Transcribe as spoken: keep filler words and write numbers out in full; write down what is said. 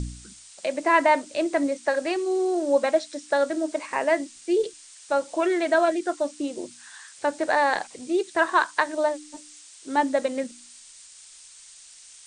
البتاع ده إمتى بنستخدمه وبلاش تستخدمه في الحالات دي، فكل دوا ليه تفاصيله، فبتبقى دي بصراحة أغلى مادة بالنسبة